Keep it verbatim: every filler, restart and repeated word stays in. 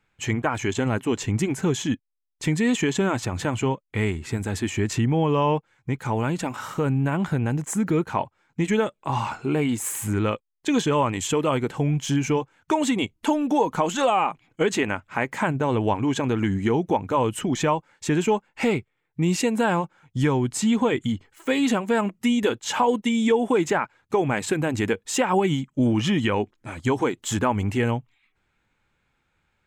群大学生来做情境测试，请这些学生啊想象说，哎，现在是学期末咯，你考完一场很难很难的资格考，你觉得啊累死了。这个时候啊，你收到一个通知说，恭喜你通过考试啦，而且呢还看到了网络上的旅游广告的促销，写着说，嘿，你现在哦有机会以非常非常低的超低优惠价购买圣诞节的夏威夷五日游啊，优惠直到明天哦。